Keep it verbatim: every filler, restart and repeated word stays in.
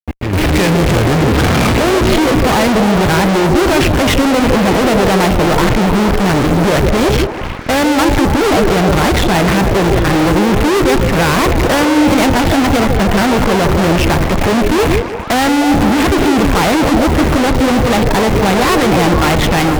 Und hier vor allem die Radio-Bürgersprechstunde mit unserem Oberbürgermeister Joachim Hofmann wirklich. Ähm, Manfred Kuhl aus Ehrenbreitstein hat uns angerufen, gefragt, ähm, in Ehrenbreitstein hat ja das Santano-Kolloquium stattgefunden. Ähm, wie hat es Ihnen gefallen und wird das Kolloquium vielleicht alle zwei Jahre in Ehrenbreitstein